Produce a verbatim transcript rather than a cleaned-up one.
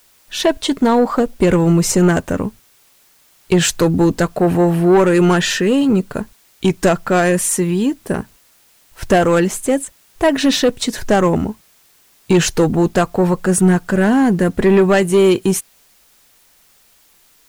шепчет на ухо первому сенатору. И чтобы у такого вора и мошенника и такая свита, второй льстец также шепчет второму. И чтобы у такого казнокрада, прелюбодея и